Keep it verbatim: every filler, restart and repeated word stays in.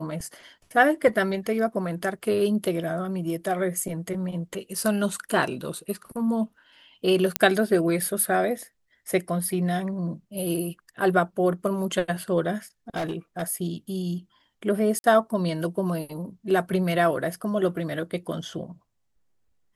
comes. Sabes que también te iba a comentar que he integrado a mi dieta recientemente, son los caldos. Es como eh, los caldos de hueso, ¿sabes? Se cocinan eh, al vapor por muchas horas, al- así, y los he estado comiendo como en la primera hora, es como lo primero que consumo.